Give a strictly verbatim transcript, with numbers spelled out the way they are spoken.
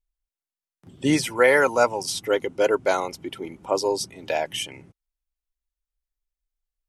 These rare levels strike a better balance between puzzles and action.